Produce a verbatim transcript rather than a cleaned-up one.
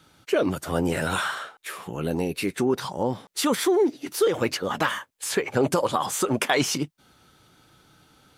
这么多年啊，除了那只猪头，就属你最会扯淡，最能逗老孙开心。